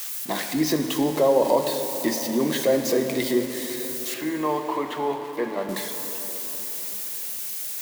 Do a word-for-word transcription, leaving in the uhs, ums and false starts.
Nach diesem Thurgauer Ort ist die jungsteinzeitliche Fühnerkultur benannt.